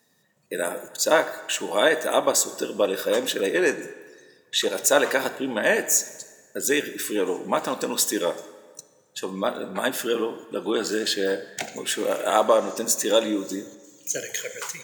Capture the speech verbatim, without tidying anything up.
אלא הפצע כשהוא את האבא סותר בעלי חיים של הילד, שרצה לקחת פרי מהעץ, אז זה הפריע לו. מה אתה נותן לו סתירה? עכשיו, מה, מה הפריע לו לגוי הזה שהאבא נותן סתירה ליהודי? צדק חברתי.